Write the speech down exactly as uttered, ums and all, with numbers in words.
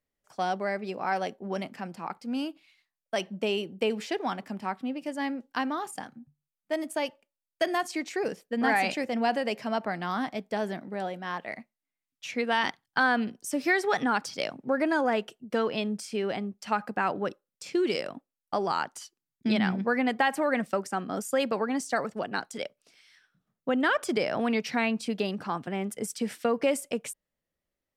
club, wherever you are, like wouldn't come talk to me, like they they should want to come talk to me because I'm I'm awesome. Then it's like, then that's your truth. Then that's right. the truth. And whether they come up or not, it doesn't really matter. True that. Um, so here's what not to do. We're going to like go into and talk about what to do a lot. You mm-hmm. know, we're going to, that's what we're going to focus on mostly, but we're going to start with what not to do. What not to do when you're trying to gain confidence is to focus ex-